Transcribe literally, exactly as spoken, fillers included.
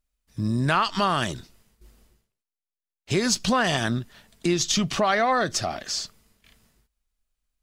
not mine. His plan is to prioritize